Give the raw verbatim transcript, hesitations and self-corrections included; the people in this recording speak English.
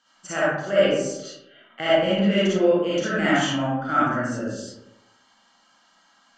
have placed at individual international conferences.